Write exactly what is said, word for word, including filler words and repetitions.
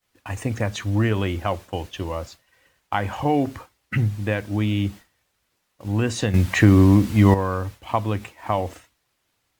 I think that's really helpful to us. I hope that we listen to your public health